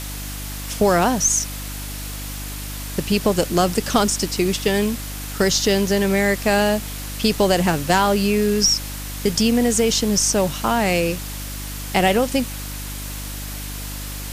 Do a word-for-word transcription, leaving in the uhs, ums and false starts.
for us, the people that love the Constitution, Christians in America, people that have values. The demonization is so high, and I don't think